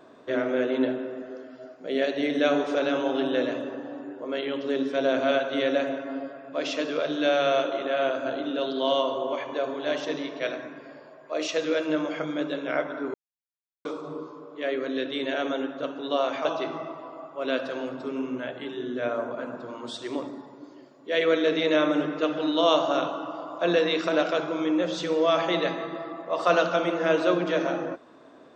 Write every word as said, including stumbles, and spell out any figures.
أعمالنا من يهده الله فلا مضل له ومن يضلل فلا هادي له وأشهد أن لا إله إلا الله وحده لا شريك له وأشهد أن محمدًا عبده يا أيها الذين آمنوا اتقوا الله حق ولا تموتن إلا وأنتم مسلمون يا أيها الذين آمنوا اتقوا الله الذي خلقكم من نفس واحدة وخلق منها زوجها